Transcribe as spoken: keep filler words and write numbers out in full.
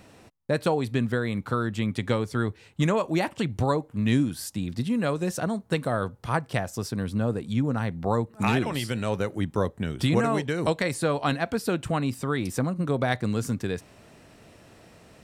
That's always been very encouraging to go through. You know what? We actually broke news, Steve. Did you know this? I don't think our podcast listeners know that you and I broke news. I don't even know that we broke news. Do you what know? did we do? Okay, so on episode twenty-three, someone can go back and listen to this.